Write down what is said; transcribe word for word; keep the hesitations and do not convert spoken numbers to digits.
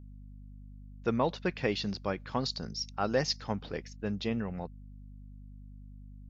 The multiplications by constants are less complex than general multiplications.